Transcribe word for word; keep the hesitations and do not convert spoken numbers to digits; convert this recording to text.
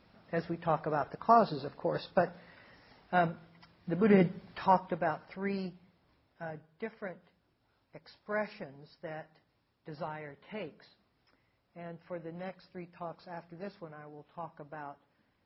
as we talk about the causes, of course. But um, the Buddha had talked about three uh, different expressions that desire takes. And for the next three talks after this one, I will talk about